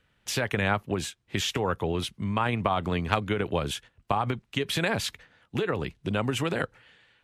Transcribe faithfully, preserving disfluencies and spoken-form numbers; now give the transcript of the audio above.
second half was historical. It was mind-boggling how good it was. Bob Gibson-esque. Literally, the numbers were there.